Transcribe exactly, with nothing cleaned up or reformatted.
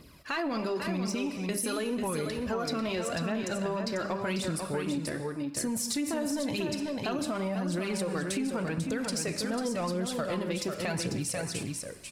Hi One Goal community, it's Elaine Boyd, Pelotonia's Event and Volunteer Operations Coordinator. Since two thousand eight, Pelotonia has raised over two hundred thirty-six million dollars for innovative cancer research.